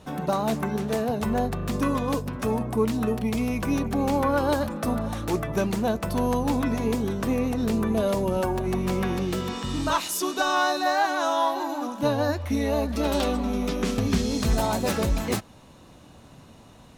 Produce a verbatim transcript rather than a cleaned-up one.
بعد اللي انا دقته كله بيجي بوقته، قدامنا طول الليل مواويل. محسود على عودك يا جميل، على دقة